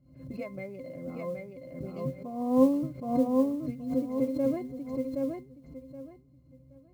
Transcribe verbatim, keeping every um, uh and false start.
We get married at around, we get married at around twenty-four, twenty-seven, twenty-seven, twenty-seven.